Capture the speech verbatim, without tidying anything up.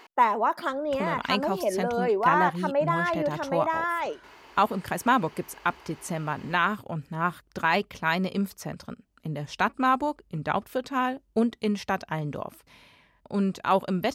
แต่ว่าครั้งเนี้ยทำให้เห็นเลยว่าทำไม่ได้อยู่ทำไม่ได้ Auch im Kreis Marburg gibt es ab Dezember nach und nach drei kleine Impfzentren. In der Stadt Marburg, in Daubtfürtal und in Stadt Allendorf. Und auch im